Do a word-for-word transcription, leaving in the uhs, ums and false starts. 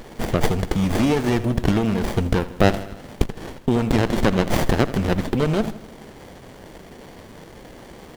was irgendwie sehr, sehr gut gelungen ist von Dirk Bach. Und die hatte ich damals gehabt und habe ich immer noch.